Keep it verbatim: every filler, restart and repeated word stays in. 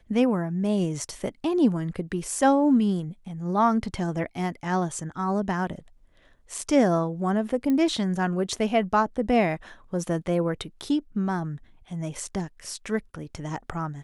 They were amazed that anyone could be so mean and longed to tell their Aunt Allison all about it. Still, one of the conditions on which they had bought the bear was that they were to keep mum, and they stuck strictly to that promise.